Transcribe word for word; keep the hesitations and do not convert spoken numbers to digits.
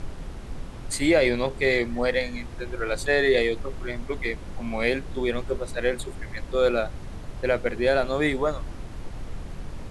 Sí, hay unos que mueren dentro de la serie, y hay otros, por ejemplo, que como él tuvieron que pasar el sufrimiento de la, de la pérdida de la novia y bueno,